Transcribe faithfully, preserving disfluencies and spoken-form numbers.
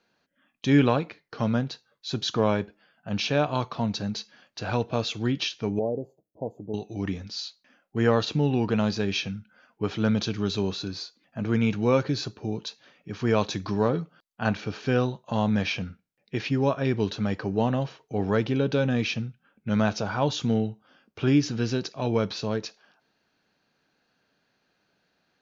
Do like, comment, subscribe, and share our content to help us reach the widest possible audience. We are a small organization with limited resources, and we need workers' support if we are to grow and fulfill our mission. If you are able to make a one-off or regular donation, no matter how small, please visit our website